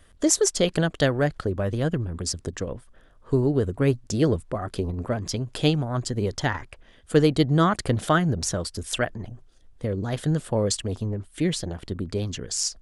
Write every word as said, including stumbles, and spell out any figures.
This was taken up directly by the other members of the drove, who, with a great deal of barking and grunting, came on to the attack, for they did not confine themselves to threatening, their life in the forest making them fierce enough to be dangerous.